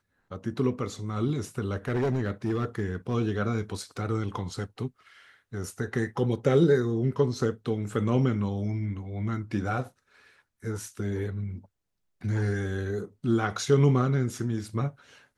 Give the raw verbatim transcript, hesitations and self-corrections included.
a título personal, este, la carga negativa que puedo llegar a depositar en el concepto, este, que como tal, eh, un concepto, un fenómeno, un, una entidad, este, eh, la acción humana en sí misma